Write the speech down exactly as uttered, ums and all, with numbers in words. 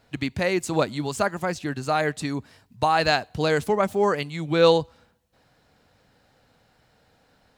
to be paid. So what? You will sacrifice your desire to buy that Polaris four by four, and you will